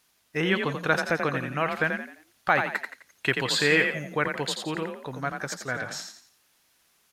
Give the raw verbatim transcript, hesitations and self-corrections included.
Ello contrasta con el Northern Pike, que posee un cuerpo oscuro con marcas claras.